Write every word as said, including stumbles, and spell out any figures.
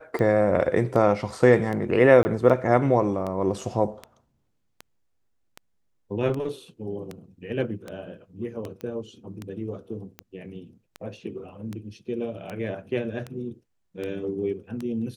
آه، انت شخصيا يعني العيلة بالنسبة لك اهم ولا ولا الصحاب؟ والله بص، هو العيلة بيبقى ليها وقتها والصحاب بيبقى ليه وقتهم. يعني مينفعش يبقى عندي مشكلة أجي أحكيها لأهلي، آه، ويبقى عندي ناس